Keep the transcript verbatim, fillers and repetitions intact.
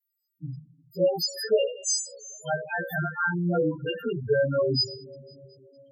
those fits, like I can, I know the things that knows